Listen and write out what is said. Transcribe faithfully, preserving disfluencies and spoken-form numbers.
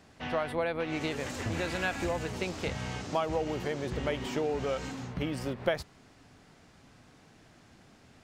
Tries whatever you give him. He doesn't have to overthink it. My role with him is to make sure that he's the best